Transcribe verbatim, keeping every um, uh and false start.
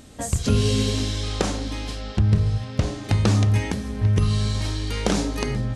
Steve.